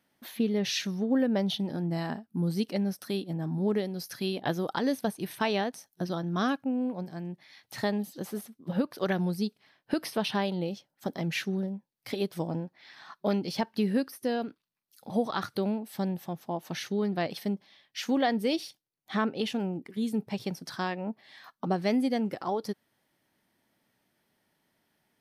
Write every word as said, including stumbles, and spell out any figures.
viele schwule Menschen in der Musikindustrie, in der Modeindustrie, also alles, was ihr feiert, also an Marken und an Trends, es ist höchst, oder Musik, höchstwahrscheinlich von einem Schwulen kreiert worden. Und ich habe die höchste Hochachtung von, von, von, von Schwulen, weil ich finde, Schwule an sich haben eh schon ein Riesenpäckchen zu tragen, aber wenn sie dann geoutet